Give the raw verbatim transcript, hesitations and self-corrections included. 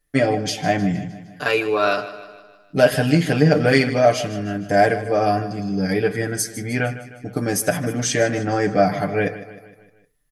حامي او مش حامي يعني. ايوه. لا خليه خليها قليل بقى، عشان انت عارف بقى عندي العيلة فيها ناس كبيرة، ممكن ما يستحملوش يعني ان هو يبقى حراق.